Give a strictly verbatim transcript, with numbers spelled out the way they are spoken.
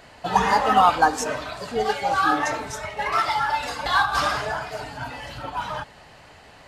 Lahat ng mga vlogs ko, it really fulfills.